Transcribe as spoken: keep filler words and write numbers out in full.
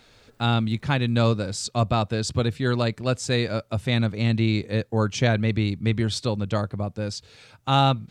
Um, you kind of know this about this, but if you're like, let's say a, a fan of Andy or Chad, maybe maybe you're still in the dark about this. Um,